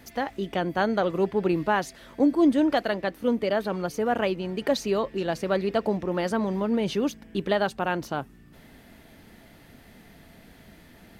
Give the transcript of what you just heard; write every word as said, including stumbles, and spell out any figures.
i cantant del grup Obrim Pas, un conjunt que ha trencat fronteres amb la seva reivindicació i la seva lluita compromesa amb un món més just i ple d'esperança.